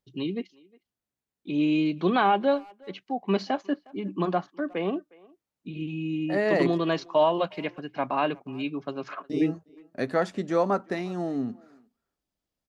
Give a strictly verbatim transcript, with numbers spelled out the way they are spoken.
níveis. E do nada, eu, tipo, comecei a ser, mandar super bem. E é, todo mundo na escola queria fazer trabalho comigo, fazer as coisas. É que eu acho que idioma tem um...